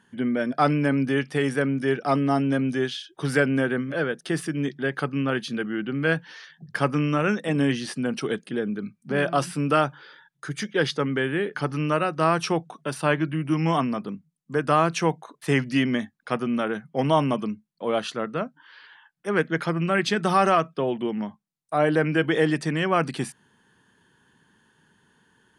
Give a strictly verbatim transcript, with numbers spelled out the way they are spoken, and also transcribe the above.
ben. Annemdir, teyzemdir, anneannemdir, kuzenlerim. Evet, kesinlikle kadınlar içinde büyüdüm ve kadınların enerjisinden çok etkilendim. Ve hmm. aslında küçük yaştan beri kadınlara daha çok saygı duyduğumu anladım. Ve daha çok sevdiğimi, kadınları, onu anladım o yaşlarda. Evet, ve kadınlar içinde daha rahat da olduğumu. Ailemde bir el yeteneği vardı kesin.